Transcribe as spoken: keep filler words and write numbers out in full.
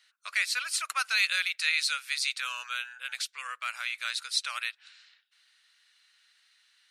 Okay, so let's talk about the early days of Visidome and, and explore about how you guys got started.